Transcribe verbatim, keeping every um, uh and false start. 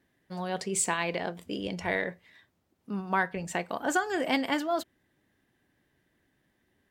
loyalty side of the entire marketing cycle, as long as, and as well as